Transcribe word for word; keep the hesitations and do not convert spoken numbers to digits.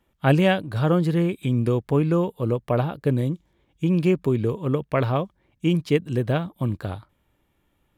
ᱟᱞᱮᱭᱟᱜ ᱜᱷᱟᱨᱚᱸᱡᱽ ᱨᱮ ᱤᱧ ᱫᱚ ᱯᱳᱭᱞᱳ ᱚᱞᱚᱜ ᱯᱟᱲᱦᱟᱜ ᱠᱟᱹᱱᱟᱹᱧ ᱾ ᱤᱧ ᱜᱮ ᱯᱳᱭᱞᱳ ᱚᱞᱚᱜ ᱯᱟᱲᱦᱟᱣ ᱤᱧ ᱪᱮᱫ ᱞᱮᱫᱟ ᱚᱱᱠᱟ